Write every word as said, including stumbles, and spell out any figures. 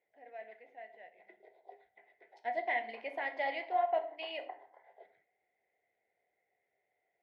घर वालों के साथ जा रही हूँ। अच्छा फैमिली के साथ जा रही हो तो आप अपनी